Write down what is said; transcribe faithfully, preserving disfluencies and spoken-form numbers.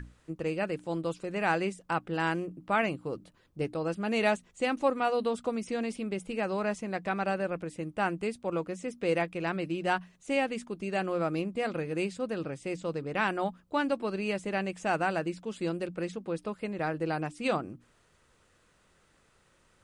entrega de fondos federales a Planned Parenthood. De todas maneras, se han formado dos comisiones investigadoras en la Cámara de Representantes, por lo que se espera que la medida sea discutida nuevamente al regreso del receso de verano, cuando podría ser anexada a la discusión del presupuesto general de la nación.